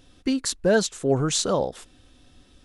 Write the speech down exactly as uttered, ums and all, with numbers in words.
speaks best for herself.